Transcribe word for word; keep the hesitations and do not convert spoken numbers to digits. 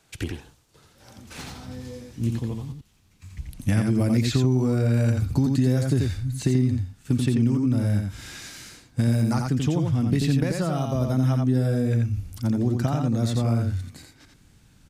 Spiegel. Mikro. Ja, wir waren nicht so äh, gut die ersten zehn, fünfzehn Minuten äh, äh, nach dem Tor. Ein bisschen besser, aber dann haben wir eine rote Karte und das war